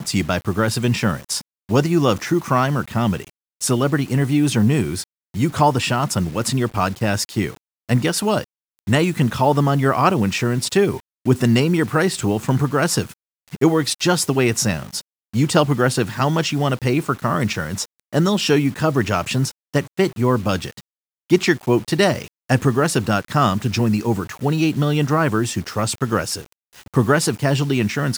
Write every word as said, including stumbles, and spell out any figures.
To you by Progressive Insurance. Whether you love true crime or comedy, celebrity interviews or news, you call the shots on what's in your podcast queue. And guess what? Now you can call them on your auto insurance too, with the Name Your Price tool from Progressive. It works just the way it sounds. You tell Progressive how much you want to pay for car insurance, and they'll show you coverage options that fit your budget. Get your quote today at Progressive dot com to join the over twenty-eight million drivers who trust Progressive. Progressive Casualty Insurance